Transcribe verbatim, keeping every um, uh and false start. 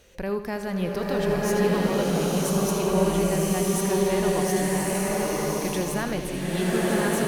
Preukázanie totožnosti vo volebnej miestnosti dôležité z hľadiska férovosti, keďže zamedzí jednotnásobnému